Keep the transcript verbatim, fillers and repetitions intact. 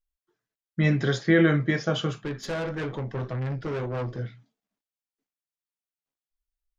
Mientras Cielo empieza a sospechar del comportamiento de Walter.